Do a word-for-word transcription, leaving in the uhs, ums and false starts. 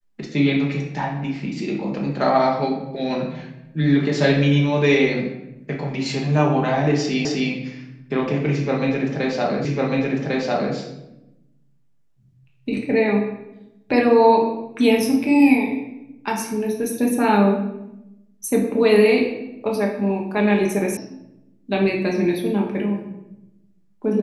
Estoy viendo que es tan difícil encontrar un trabajo con lo que sea el mínimo de, de condiciones laborales y sí, creo que es principalmente el estrés, ¿sabes? Principalmente el estrés, ¿sabes? Sí, creo. Pero pienso que así uno está estresado, se puede, o sea, como canalizar esa- la meditación es una, pero pues